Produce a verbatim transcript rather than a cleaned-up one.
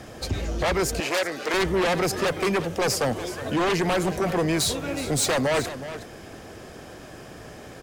Obras que geram emprego e obras que atendem a população. E hoje mais um compromisso com o Cianorte.